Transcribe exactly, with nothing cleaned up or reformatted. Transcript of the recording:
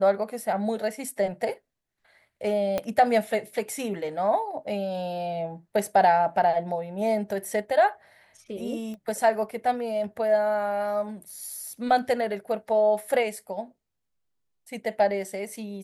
algo que sea muy resistente eh, y también fle- flexible, ¿no? Eh, pues para, para el movimiento, etcétera. Sí. Y pues algo que también pueda mm, s- mantener el cuerpo fresco, si te parece, si,